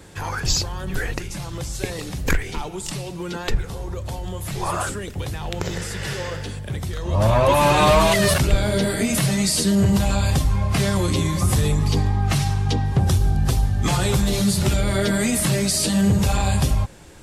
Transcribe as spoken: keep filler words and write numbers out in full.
Boys, you ready? Three, two, one. Oh. Blurry face and I care what you think. My name's blurry face and I